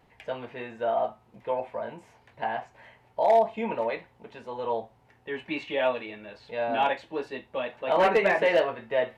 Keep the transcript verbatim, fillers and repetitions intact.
some of his uh, girlfriends past, all humanoid, which is a little... There's bestiality in this. Yeah. Not explicit, but... Like, I like that you say that with a dead